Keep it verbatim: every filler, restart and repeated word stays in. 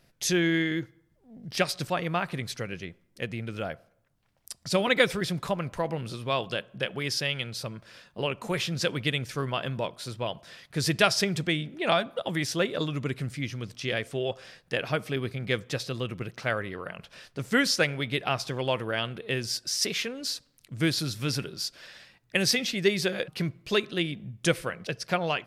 to justify your marketing strategy at the end of the day. So I want to go through some common problems as well that, that we're seeing, and some a lot of questions that we're getting through my inbox as well. Because it does seem to be, you know, obviously a little bit of confusion with G A four that hopefully we can give just a little bit of clarity around. The first thing we get asked a lot around is sessions versus visitors. And essentially these are completely different. It's kind of like